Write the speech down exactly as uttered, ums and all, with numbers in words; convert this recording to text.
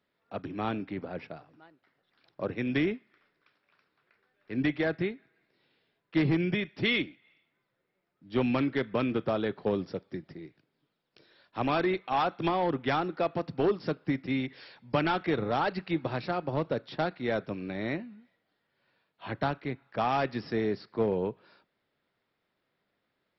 अभिमान की भाषा। और हिंदी, हिंदी क्या थी कि हिंदी थी जो मन के बंद ताले खोल सकती थी, हमारी आत्मा और ज्ञान का पथ बोल सकती थी। बना के राज की भाषा बहुत अच्छा किया तुमने, हटा के काज से इसको